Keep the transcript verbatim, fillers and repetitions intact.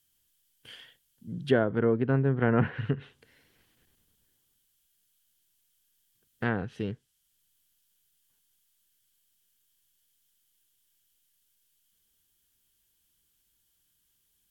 Ya, pero ¿qué tan temprano? Ah, sí.